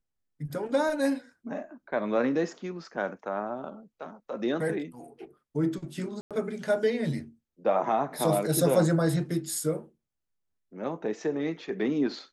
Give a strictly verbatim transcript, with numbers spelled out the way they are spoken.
Então dá, né? É, cara, não dá nem dez quilos, cara. Tá, tá, tá dentro aí. oito quilos dá pra brincar bem ali. Dá, Só, claro é que só dá. fazer mais repetição. Não, tá excelente, é bem isso.